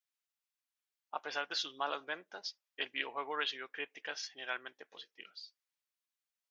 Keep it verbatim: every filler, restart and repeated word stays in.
A pesar de sus malas ventas, el videojuego recibió críticas generalmente positivas.